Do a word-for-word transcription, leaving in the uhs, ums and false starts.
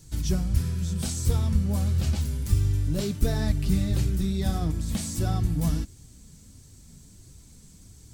Charms of someone, lay back in the arms of someone.